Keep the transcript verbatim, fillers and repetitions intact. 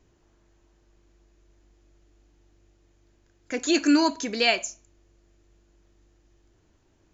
какие кнопки блять